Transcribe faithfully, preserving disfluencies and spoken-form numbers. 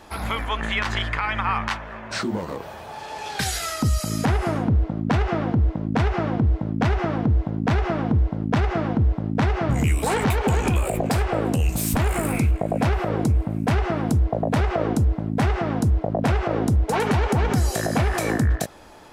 fünfundvierzig Kilometer pro Stunde. Schumacher.